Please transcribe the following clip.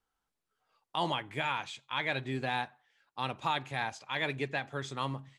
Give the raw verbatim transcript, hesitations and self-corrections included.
Oh my gosh, I got to do that on a podcast. I got to get that person on. My,